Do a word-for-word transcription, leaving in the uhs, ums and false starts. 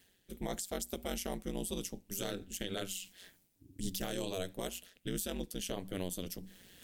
Max Verstappen şampiyon olsa da çok güzel şeyler hikaye olarak var. Lewis Hamilton şampiyon olsa da çok